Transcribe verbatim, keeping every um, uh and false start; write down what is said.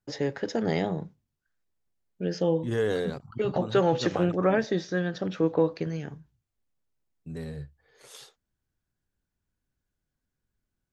제일 크잖아요. 그래서 그, 예, 그 한국은 걱정 학교가 없이 공부를 할 많고, 수 있으면 참 좋을 것 같긴 해요. 네.